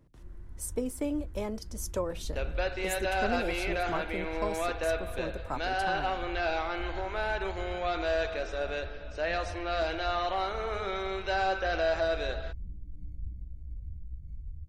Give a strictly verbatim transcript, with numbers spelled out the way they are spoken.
Spacing and distortion is the termination of marking close before the proper time.